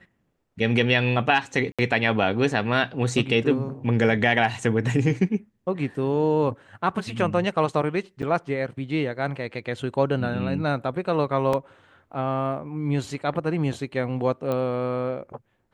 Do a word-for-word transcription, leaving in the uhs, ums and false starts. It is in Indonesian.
Game-game yang apa ceritanya bagus sama Oh musiknya gitu. itu menggelegar lah sebutannya. Oh gitu. Apa sih Mm-mm. contohnya kalau Story Rich jelas J R P G ya kan kayak kayak, kayak Suikoden dan lain-lain. Mm-mm. Nah, tapi kalau kalau eh, musik apa tadi musik yang buat eh,